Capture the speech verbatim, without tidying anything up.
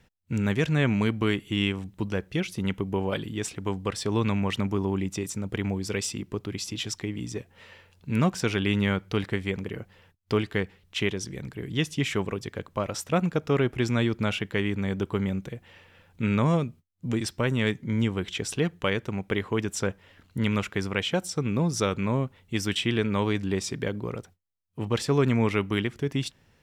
Наверное, мы бы и в Будапеште не побывали, если бы в Барселону можно было улететь напрямую из России по туристической визе. Но, к сожалению, только в Венгрию. Только через Венгрию. Есть еще вроде как пара стран, которые признают наши ковидные документы, но Испания не в их числе, поэтому приходится немножко извращаться, но заодно изучили новый для себя город. В Барселоне мы уже были в две тысячи